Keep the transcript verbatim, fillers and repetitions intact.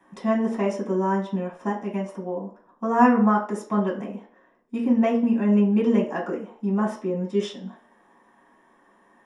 I turned the face of the large mirror flat against the wall, while I remarked despondently, "You can make me only middling ugly. You must be a magician."